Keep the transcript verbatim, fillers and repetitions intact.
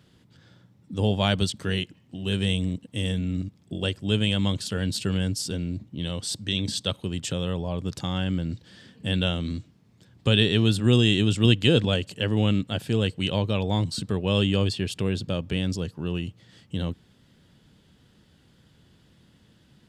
the whole vibe was great. Living in like living amongst our instruments, and you know, being stuck with each other a lot of the time, and and um, but it, it was really it was really good. Like everyone, I feel like we all got along super well. You always hear stories about bands like really, you know.